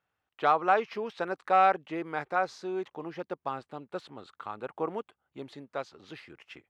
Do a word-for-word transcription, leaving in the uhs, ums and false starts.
چاولایہ چھُ صنعت کار جے مہتاہَس سۭتۍ کنۄہ شیتھ پنژنمتھس منٛز خانٛدر کوٚرمُت، ییٚمہِ سٕنٛدۍ تس زٕ شُرۍ چھِ۔